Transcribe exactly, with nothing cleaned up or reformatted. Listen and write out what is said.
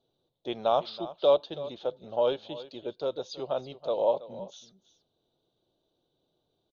Den Nachschub dorthin lieferten häufig die Ritter des Johanniterordens.